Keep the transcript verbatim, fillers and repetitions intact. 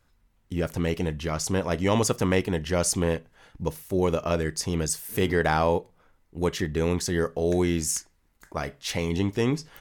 you have to make an adjustment. Like, you almost have to make an adjustment before the other team has figured out what you're doing. So you're always like changing things.